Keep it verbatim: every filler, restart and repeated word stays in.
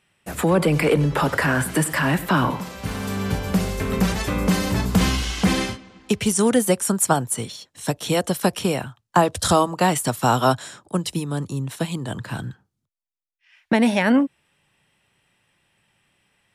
Der VordenkerInnen-Podcast des K f V. Episode sechsundzwanzig. Verkehrter Verkehr. Albtraum Geisterfahrer und wie man ihn verhindern kann. Meine Herren,